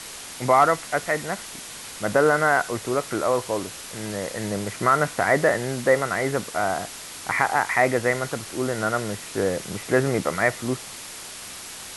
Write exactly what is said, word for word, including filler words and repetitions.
وبعرف اسعد نفسي. ما ده اللي انا قلته لك في الاول خالص، ان ان مش معنى السعاده ان دايما عايز ابقى احقق حاجه، زي ما انت بتقول ان انا مش مش لازم يبقى معايا فلوس